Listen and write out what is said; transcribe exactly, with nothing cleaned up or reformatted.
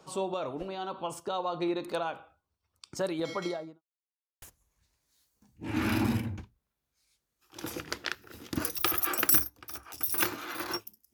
Sober உண்மையான பஸ்காவாக இருக்கிறார். சரி, எப்படி ஆகினார்?